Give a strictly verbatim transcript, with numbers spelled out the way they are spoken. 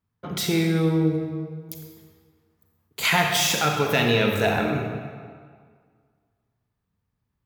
to catch up with any of them.